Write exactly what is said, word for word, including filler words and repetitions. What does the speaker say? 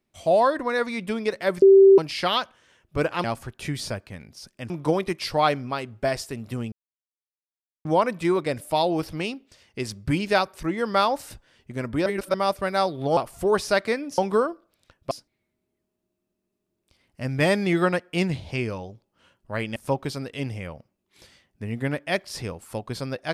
hard whenever you're doing it every one shot, but I'm out for two seconds. And I'm going to try my best in doing it. What you want to do, again, follow with me, is breathe out through your mouth. You're going to breathe out through the mouth right now, long, about four seconds longer. And then you're going to inhale right now. Focus on the inhale. Then you're going to exhale. Focus on the